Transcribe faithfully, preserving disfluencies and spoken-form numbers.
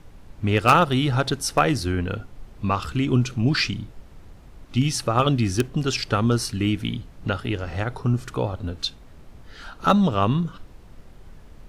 Merari hatte zwei Söhne, Machli und Mushi. Dies waren die Sippen des Stammes Levi, nach ihrer Herkunft geordnet. Amram